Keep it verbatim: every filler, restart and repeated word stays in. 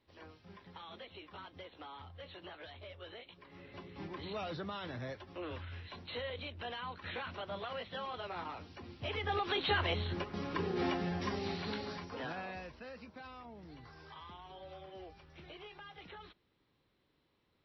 Oh, this is bad, this, Mark. This was never a hit, was it? Well, it was a minor hit. Ooh. Turgid, banal crap of the lowest order, Mark. Is it the lovely Travis? No. Uh, thirty pounds. Oh. Is it bad?